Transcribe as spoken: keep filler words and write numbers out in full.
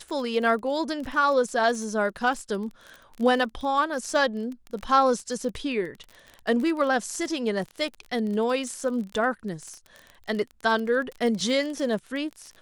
peacefully in our golden palace as is our custom, when upon a sudden the palace disappeared, and we were left sitting in a thick and noisome darkness. And it thundered, and jinns and afrits